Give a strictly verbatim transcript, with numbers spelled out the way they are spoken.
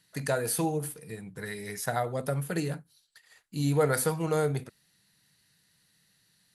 práctica de surf entre esa agua tan fría. Y bueno, eso es uno de mis